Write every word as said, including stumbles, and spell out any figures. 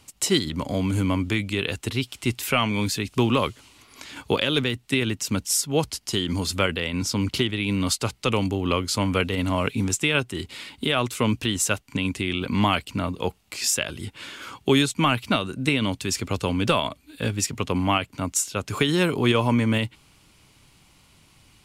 team om hur man bygger ett riktigt framgångsrikt bolag. Och Elevate är lite som ett SWAT-team hos Verdane som kliver in och stöttar de bolag som Verdane har investerat i, i allt från prissättning till marknad och sälj. Och just marknad, det är något vi ska prata om idag. Vi ska prata om marknadsstrategier och jag har med mig